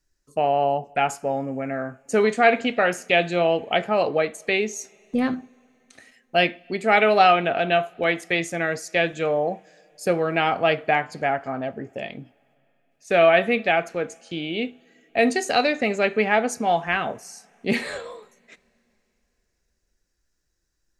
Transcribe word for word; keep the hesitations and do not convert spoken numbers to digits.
fall, basketball in the winter. So we try to keep our schedule, I call it white space. Yeah. Like we try to allow en- enough white space in our schedule so we're not like back to back on everything. So I think that's what's key. And just other things, like we have a small house, you know,